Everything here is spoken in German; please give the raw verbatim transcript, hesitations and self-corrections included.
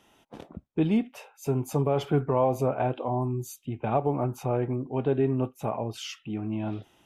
Beliebt sind zum Beispiel Browser-Add-ons, die Werbung anzeigen oder den Nutzer ausspionieren.